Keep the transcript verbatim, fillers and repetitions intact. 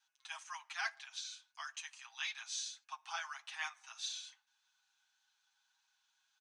Tephrocarctus articulatus papyracanthus.